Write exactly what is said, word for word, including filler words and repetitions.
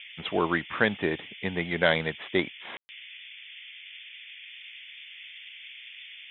were reprinted in the United States.